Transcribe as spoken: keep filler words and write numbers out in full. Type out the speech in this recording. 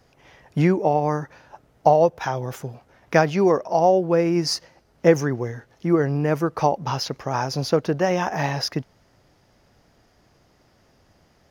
You are all-powerful. God, you are always everywhere. You are never caught by surprise. And so today I ask